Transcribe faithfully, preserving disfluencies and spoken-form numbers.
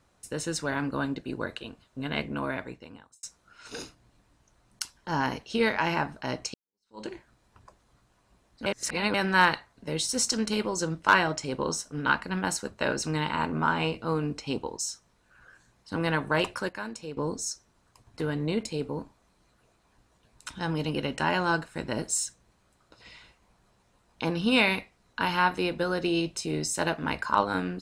This is where I'm going to be working. I'm going to ignore everything else. Uh, here I have a tables folder. Okay, so I'm going to get in that. There's system tables and file tables. I'm not going to mess with those. I'm going to add my own tables. So I'm going to right click on tables, do a new table. I'm going to get a dialog for this. And here I have the ability to set up my columns,